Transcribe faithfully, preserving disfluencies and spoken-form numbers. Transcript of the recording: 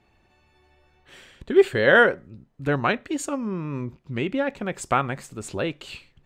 To be fair, there might be some... Maybe I can expand next to this lake.